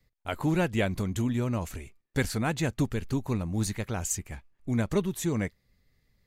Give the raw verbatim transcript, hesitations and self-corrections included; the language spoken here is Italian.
A cura di Anton Giulio Onofri. Personaggi a tu per tu con la musica classica. Una produzione